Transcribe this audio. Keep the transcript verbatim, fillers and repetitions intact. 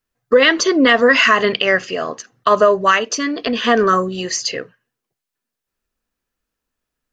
Brampton never had an airfield, although Wyton and Henlow used to.